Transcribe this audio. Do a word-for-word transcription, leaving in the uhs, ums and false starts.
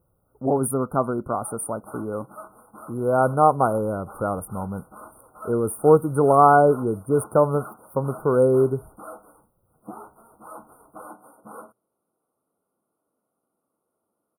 what was the recovery process like for you? Yeah, not my uh, proudest moment. It was fourth of July. You had just come from the parade.